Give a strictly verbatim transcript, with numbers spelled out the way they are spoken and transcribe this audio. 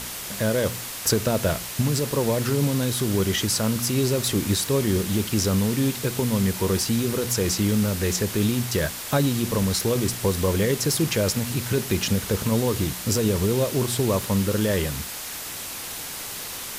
РФ. Цитата. «Ми запроваджуємо найсуворіші санкції за всю історію, які занурюють економіку Росії в рецесію на десятиліття, а її промисловість позбавляється сучасних і критичних технологій», заявила Урсула фон дер Ляєн.